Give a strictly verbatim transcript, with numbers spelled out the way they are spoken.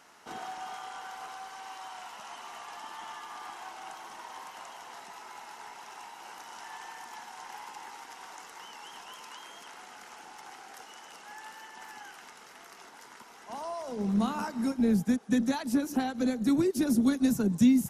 Oh my goodness, did, did that just happen? Did we just witness a decent